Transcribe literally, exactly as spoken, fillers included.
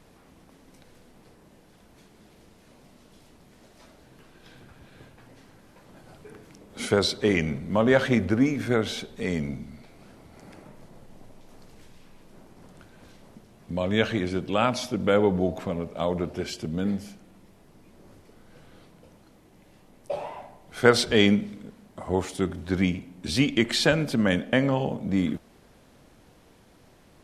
Vers één. Maleachi drie, vers één. Maleachi is het laatste Bijbelboek van het Oude Testament. Vers één, hoofdstuk drie. Zie, ik zend mijn engel die